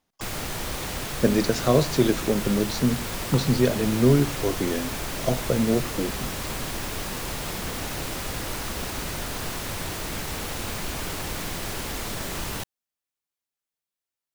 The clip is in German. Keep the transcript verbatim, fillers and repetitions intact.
Wenn Sie das Haustelefon benutzen, müssen Sie eine Null vorwählen, auch bei Notrufen.